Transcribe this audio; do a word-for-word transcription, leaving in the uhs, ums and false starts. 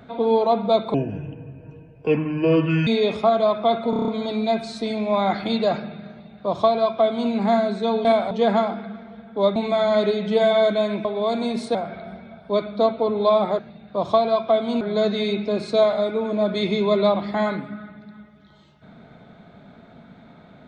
ربكم الذي خلقكم من نفس واحدة وخلق منها زوجها وبما رجالا ونساء واتقوا الله وخلق من الذي تساءلون به والأرحام